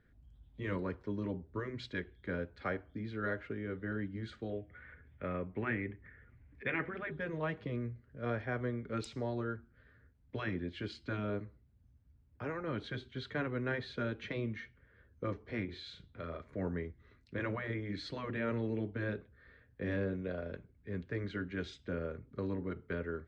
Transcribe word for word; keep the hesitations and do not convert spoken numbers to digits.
you know, like the little broomstick uh, type. These are actually a very useful uh, blade. And I've really been liking uh, having a smaller blade. It's just, uh, I don't know, it's just, just kind of a nice uh, change of pace uh, for me. In a way, you slow down a little bit, and, uh, and things are just uh, a little bit better.